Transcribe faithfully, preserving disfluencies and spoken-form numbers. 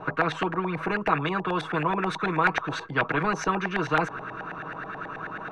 sobre o enfrentamento aos fenômenos climáticos e a prevenção de desastres.